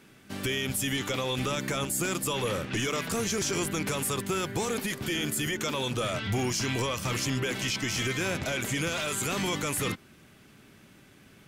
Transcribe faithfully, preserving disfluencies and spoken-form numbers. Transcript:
Т М Т В каналында концерт залы. Яраткан жырчыгыздын концерты бары тик Т М Т В каналында. Бу жумга һәм шимбә кичке җидедә Әлфина Әзгамова концерт.